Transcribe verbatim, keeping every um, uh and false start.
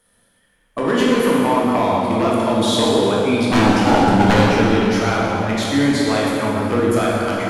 Originally from Hong Kong, he left home solo at eighteen years old to eventually travel and experience life in over thirty-five countries.